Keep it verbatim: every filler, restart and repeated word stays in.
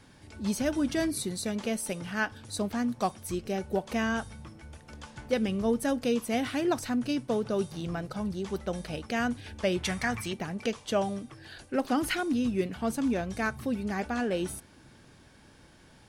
而且會將船上嘅乘客送返各自嘅國家。一名澳洲記者喺洛杉磯報導移民抗議活動期間被橡膠子彈擊中。綠黨參議員漢森楊格呼籲艾巴里